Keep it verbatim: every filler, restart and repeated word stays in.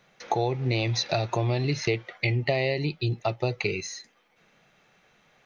Code names are commonly set entirely in uppercase.